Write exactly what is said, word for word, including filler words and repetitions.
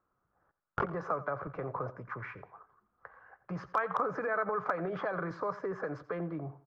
in the South African Constitution. Despite considerable financial resources and spending